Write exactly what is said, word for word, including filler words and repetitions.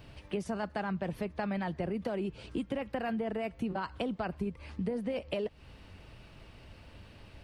que s'adaptaran perfectament al territori i tractaran de reactivar el partit des del